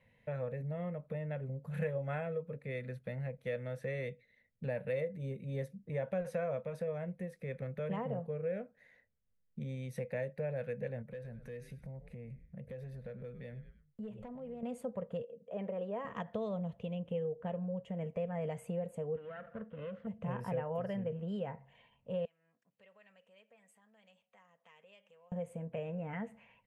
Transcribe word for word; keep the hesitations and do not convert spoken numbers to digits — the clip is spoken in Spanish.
trabajadores no, no pueden abrir un correo malo porque les pueden hackear, no sé, la red y, y, es, y ha pasado, ha pasado antes que de pronto abren como un Claro. correo y se cae toda la red de la empresa, entonces sí como que hay que asesorarlos bien. Y está muy bien eso porque en realidad a todos nos tienen que educar mucho en el tema de la ciberseguridad porque eso está a la Exacto, orden del sí. día. Eh, pero bueno, me quedé pensando en esta tarea que vos desempeñas